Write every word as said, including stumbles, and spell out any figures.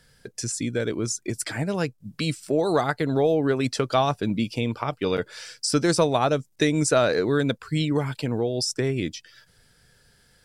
to see that it was, it's kind of like before rock and roll really took off and became popular. So there's a lot of things, uh, we're in the pre-rock and roll stage.